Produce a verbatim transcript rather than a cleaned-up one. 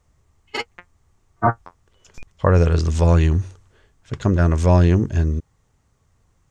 Part of that is the volume. If I come down to volume and